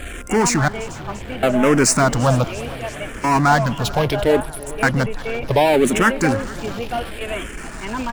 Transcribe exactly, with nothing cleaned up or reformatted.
Of course, you have, have noticed that when the bar magnet was pointed toward the magnet, the bar was attracted.